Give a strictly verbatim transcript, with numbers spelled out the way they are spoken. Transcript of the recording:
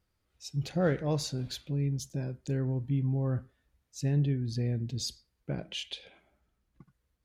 Centauri also explains that there will be more Zandu Zan dispatched.